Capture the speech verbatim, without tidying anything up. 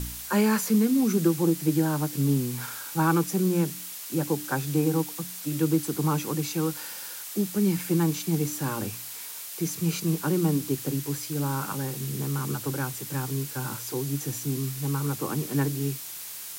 A já si nemůžu dovolit vydělávat míň. Vánoce mě, jako každý rok od té doby, co Tomáš odešel, úplně finančně vysály. Ty směšný alimenty, který posílá, ale nemám na to brát si právníka a soudit se s ním, nemám na to ani energii.